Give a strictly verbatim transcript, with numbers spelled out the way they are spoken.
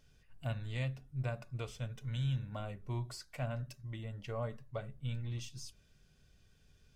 And yet that doesn't mean my books can't be enjoyed by English speakers.